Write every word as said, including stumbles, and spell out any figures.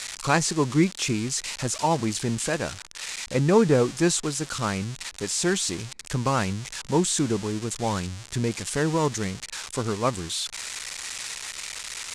Classical Greek cheese has always been feta, and no doubt this was the kind that Circe combined most suitably with wine to make a farewell drink for her lovers.